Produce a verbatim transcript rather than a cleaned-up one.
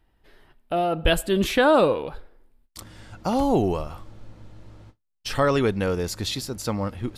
Uh, Best in Show. Oh, Charlie would know this because she said someone who